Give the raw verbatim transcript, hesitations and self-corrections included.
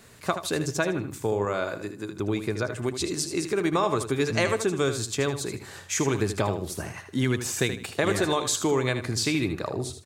Cup's entertainment for uh, the, the, the weekend's action, which is, is going to be marvellous because Everton versus Chelsea, surely there's goals there. You would think. Everton yeah. likes scoring and conceding goals.